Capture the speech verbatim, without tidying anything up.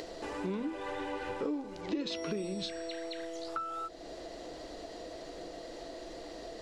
Hmm? Oh, yes, please.